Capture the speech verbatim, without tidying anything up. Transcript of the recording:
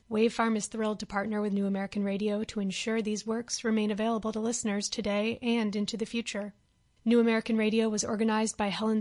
Wave Farm is thrilled to partner with New American Radio to ensure these works remain available to listeners today and into the future. New American Radio was organized by Helen